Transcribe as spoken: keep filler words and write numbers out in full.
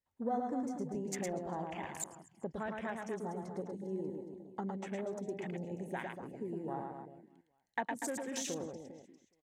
Welcome to the Be Trail Podcast, the podcast designed to put you on the trail to becoming exactly who you are. Episodes are short,